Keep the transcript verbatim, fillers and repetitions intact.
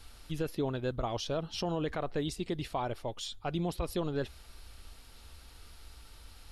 L'utilizzazione del browser sono le caratteristiche di Firefox, a dimostrazione del